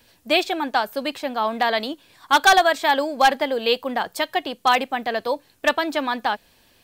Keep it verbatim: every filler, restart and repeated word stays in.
దేశమంతా సుభిక్షంగా ఉండాలని, అకాల వర్షాలు వరదలు లేకుండా చక్కటి పాడి పంటలతో ప్రపంచమంతా